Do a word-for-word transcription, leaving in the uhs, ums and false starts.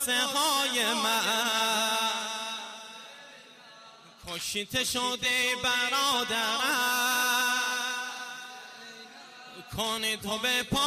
های من کشته شده برادرم، کن تو به